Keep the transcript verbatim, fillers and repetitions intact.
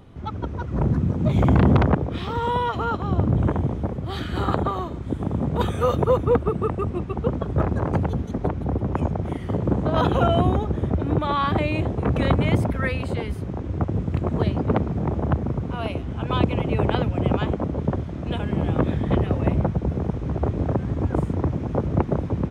Oh my goodness gracious. Wait. Oh wait, I'm not gonna do another one, am I? No, no, no.